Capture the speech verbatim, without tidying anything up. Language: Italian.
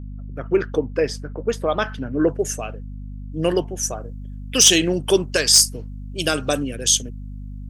da quel contesto, ecco, questo la macchina non lo può fare, non lo può fare. Tu sei in un contesto, in Albania adesso,